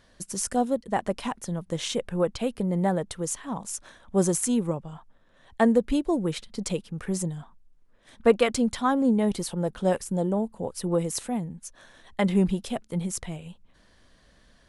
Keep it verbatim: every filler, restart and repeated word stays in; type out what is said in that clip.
discovered that the captain of the ship who had taken Ninella to his house was a sea robber, and the people wished to take him prisoner. But getting timely notice from the clerks in the law courts who were his friends, and whom he kept in his pay,